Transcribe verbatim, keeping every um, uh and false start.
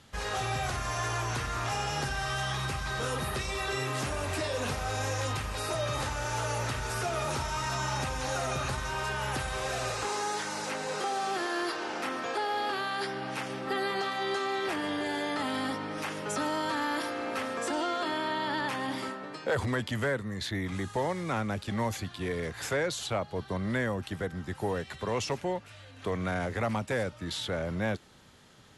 Έχουμε κυβέρνηση λοιπόν, ανακοινώθηκε χθες από τον νέο κυβερνητικό εκπρόσωπο, τον γραμματέα της νέας